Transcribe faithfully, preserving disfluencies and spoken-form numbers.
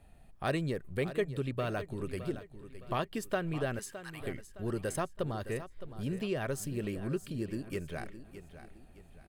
அறிஞர் வெங்கட் துலிபாலா கூறுகையில், பாகிஸ்தான் மீதான சிந்தனைகள் ஒரு தசாப்தமாக இந்திய அரசியலை உலுக்கியது என்றார்.